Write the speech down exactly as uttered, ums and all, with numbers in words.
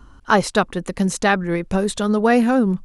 I stopped at the constabulary post on the way home.